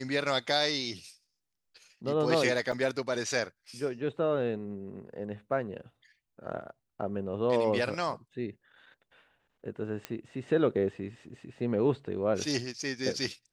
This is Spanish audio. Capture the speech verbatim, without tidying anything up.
invierno acá y, No, y no, puedes no. llegar a cambiar tu parecer. Yo, yo he estado en, en España a, a menos ¿En dos, a- invierno? sí. Entonces sí, sí sé lo que es, sí, sí, sí, sí me gusta igual. Sí, sí, sí, Pe- sí.